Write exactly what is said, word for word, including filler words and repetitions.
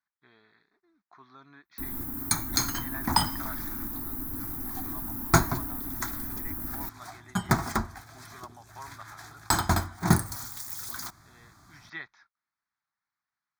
e, kullanı şey gelen arkadaşlarımızın uygulama kullanmadan direkt formla geleceği uygulama form da hazır. E, ücret